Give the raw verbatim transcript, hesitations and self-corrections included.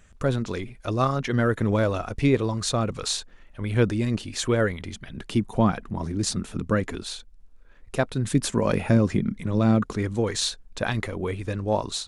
Presently, a large American whaler appeared alongside of us, and we heard the Yankee swearing at his men to keep quiet while he listened for the breakers. Captain Fitzroy hailed him in a loud, clear voice to anchor where he then was.